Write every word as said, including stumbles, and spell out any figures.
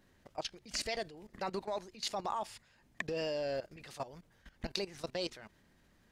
Als ik hem iets verder doe, dan doe ik hem altijd iets van me af, de microfoon. Dan klinkt het wat beter.